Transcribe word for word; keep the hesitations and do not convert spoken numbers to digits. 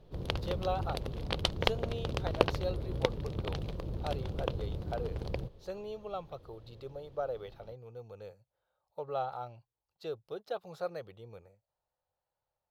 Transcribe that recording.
जेब्ला आं जोंनि फाइनान्सियेल रिपर्टफोरखौ फारि-फारियै आरो जोंनि मुलाम्फाखौ दिदोमै बारायबाय थानाय नुनो मोनो, अब्ला आं जोबोद जाफुंसारनाय बायदि मोनो।